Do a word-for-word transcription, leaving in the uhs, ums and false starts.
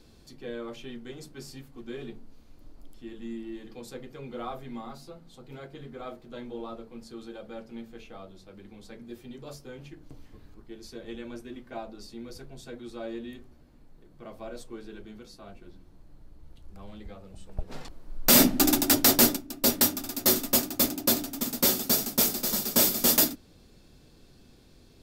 que eu achei bem específico dele, que ele, ele consegue ter um grave massa, só que não é aquele grave que dá embolada quando você usa ele aberto nem fechado, sabe? Ele consegue definir bastante, porque ele, ele é mais delicado assim, mas você consegue usar ele para várias coisas, ele é bem versátil. Assim. Dá uma ligada no som dele.